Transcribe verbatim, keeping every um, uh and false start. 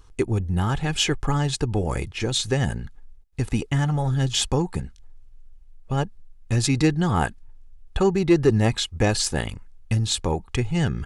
It would not have surprised the boy just then if the animal had spoken. But as he did not, Toby did the next best thing and spoke to him.